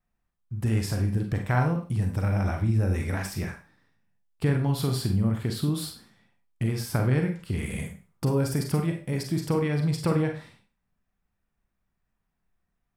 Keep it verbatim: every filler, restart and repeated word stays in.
de salir del pecado y entrar a la vida de gracia. Qué hermoso, Señor Jesús, es saber que toda esta historia es tu historia, es mi historia,